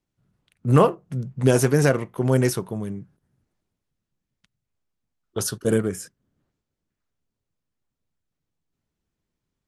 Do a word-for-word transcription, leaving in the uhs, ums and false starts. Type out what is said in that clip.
¿No? Me hace pensar como en eso, como en los superhéroes.